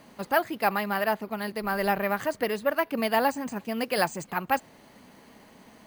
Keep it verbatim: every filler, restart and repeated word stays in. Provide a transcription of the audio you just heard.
nostálgica, May Madrazo, con el tema de las rebajas, pero es verdad que me da la sensación de que las estampas